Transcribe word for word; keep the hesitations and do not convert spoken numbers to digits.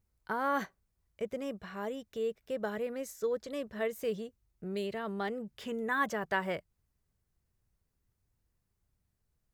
आह! इतने भारी केक के बारे में सोचने भर से ही मेरा मन घिन्ना जाता है।